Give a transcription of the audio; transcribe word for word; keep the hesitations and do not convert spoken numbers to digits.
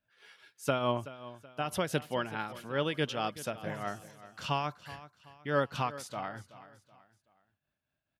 So, so that's why I said four and a half. Really good job, Seth A R. Cock, you're a cock star.